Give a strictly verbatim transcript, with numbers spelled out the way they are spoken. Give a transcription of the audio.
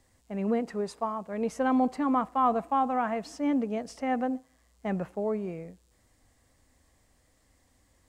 And he went to his father. And he said, I'm going to tell my father, Father, I have sinned against heaven and before you.